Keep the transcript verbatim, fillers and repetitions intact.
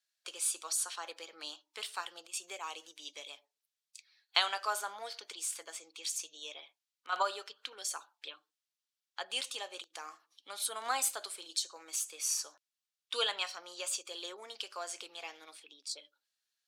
che si possa fare per me, per farmi desiderare di vivere. È una cosa molto triste da sentirsi dire, ma voglio che tu lo sappia. A dirti la verità, non sono mai stato felice con me stesso. Tu e la mia famiglia siete le uniche cose che mi rendono felice.